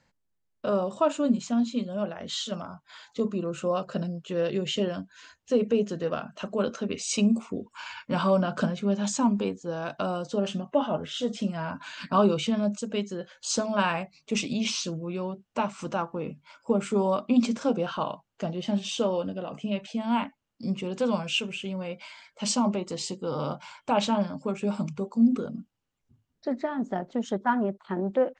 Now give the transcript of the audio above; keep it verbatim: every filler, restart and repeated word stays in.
呃，话说你相信人有来世吗？就比如说，可能你觉得有些人这一辈子，对吧？他过得特别辛苦，然后呢，可能是因为他上辈子呃做了什么不好的事情啊，然后有些人呢这辈子生来就是衣食无忧、大富大贵，或者说运气特别好，感觉像是受那个老天爷偏爱。你觉得这种人是不是因为他上辈子是个大善人，或者说有很多功德呢？是这样子的，就是当你谈对